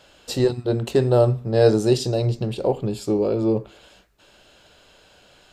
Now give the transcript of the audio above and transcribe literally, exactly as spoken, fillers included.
pubertierenden Kindern. Naja, da sehe ich den eigentlich nämlich auch nicht so. Also,